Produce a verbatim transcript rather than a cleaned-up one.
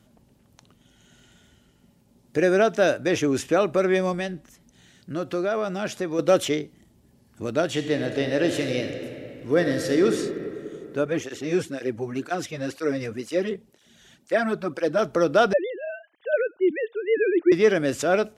Преврата беше успял първия момент, но тогава нашите водачи, водачите на тъй наречения военен съюз, това беше съюз на републикански настроени офицери, тяхното предат продадали на царът и вместо ние да ликвидираме царът,